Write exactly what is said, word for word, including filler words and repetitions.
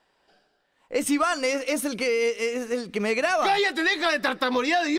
Es Iván, es, es, el que, es el que me graba. ¡Cállate, deja de tartamudear!